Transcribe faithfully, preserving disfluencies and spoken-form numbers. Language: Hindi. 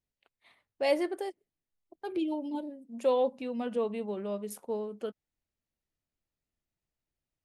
वैसे पता है, मतलब ह्यूमर, जोक ह्यूमर जो भी बोलो अब इसको तो।